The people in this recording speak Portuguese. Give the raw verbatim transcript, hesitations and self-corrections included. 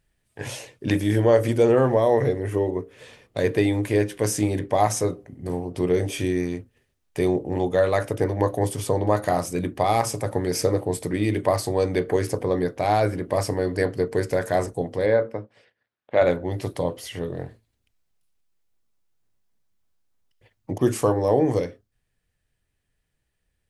Ele vive uma vida normal, velho, no jogo. Aí tem um que é tipo assim, ele passa no- durante. Tem um um lugar lá que tá tendo uma construção de uma casa. Daí ele passa, tá começando a construir, ele passa um ano depois, tá pela metade, ele passa mais um tempo depois, tá a casa completa. Cara, é muito top esse jogo, né? Não curte Fórmula um, velho?